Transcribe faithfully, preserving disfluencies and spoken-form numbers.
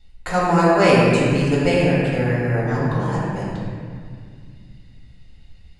come my way to be the banner carrier, and I'm glad of it.